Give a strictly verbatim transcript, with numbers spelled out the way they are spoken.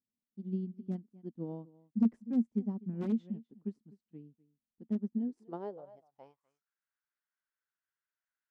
He leaned against the door and expressed his admiration of the Christmas tree, but there was no smile on his face.